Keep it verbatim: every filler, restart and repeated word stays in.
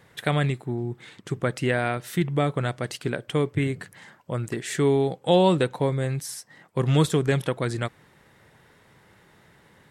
kama ni kutupatia feedback on a particular topic on the show, all the comments or most of them tutakuwa zina